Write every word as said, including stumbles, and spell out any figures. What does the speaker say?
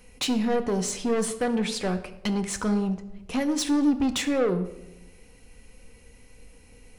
She heard this, he was thunderstruck and exclaimed, "Can this really be true?"